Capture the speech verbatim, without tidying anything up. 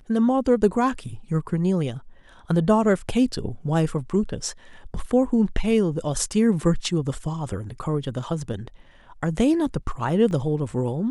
and the mother of the Gracchi, your Cornelia, and the daughter of Cato, wife of Brutus, before whom pale the austere virtue of the father and the courage of the husband, are they not the pride of the whole of Rome?